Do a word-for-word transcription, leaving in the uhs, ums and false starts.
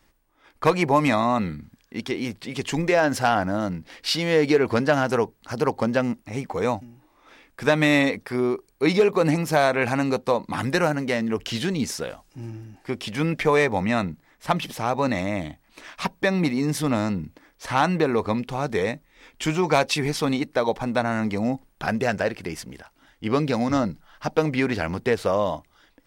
거기 보면 이렇게 이렇게 중대한 사안은 심의 의결을 권장하도록 하도록 권장해 있고요. 음. 그다음에 그 의결권 행사를 하는 것도 마음대로 하는 게 아니라 기준이 있어요. 음. 그 기준표에 보면 삼십사 번에 합병 및 인수는 사안별로 검토하되 주주 가치 훼손이 있다고 판단하는 경우 반대한다 이렇게 돼 있습니다. 이번 경우는 합병 비율이 잘못돼서